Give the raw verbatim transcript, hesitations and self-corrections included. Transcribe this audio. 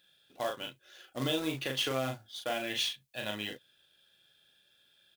department are mainly Quechua, Spanish, and Amur.